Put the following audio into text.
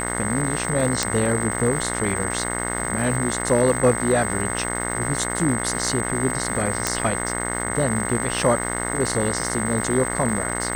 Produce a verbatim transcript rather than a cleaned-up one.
If an Englishman is there with those traders, a man who is tall above the average, or who stoops as if he would disguise his height, then give a sharp whistle as a signal to your comrades.